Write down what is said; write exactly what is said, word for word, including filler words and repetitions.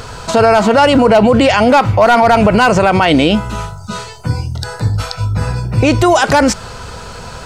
Saudara-saudari muda-mudi anggap orang-orang benar selama ini, itu akan